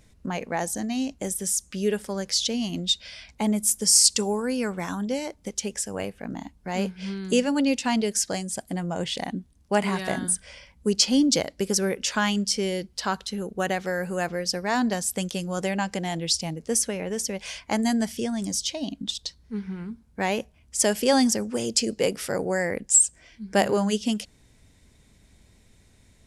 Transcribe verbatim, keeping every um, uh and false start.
might resonate is this beautiful exchange, and it's the story around it that takes away from it, right? Mm-hmm. Even when you're trying to explain an emotion, what happens? Yeah. We change it because we're trying to talk to whatever, whoever's around us, thinking, well, they're not going to understand it this way or this way. And then the feeling is changed, mm-hmm. right? So feelings are way too big for words. Mm-hmm. But when we can